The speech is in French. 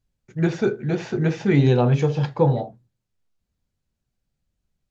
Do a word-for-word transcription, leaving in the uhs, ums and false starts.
Le feu, le feu, le feu, il est là, mais tu vas faire comment?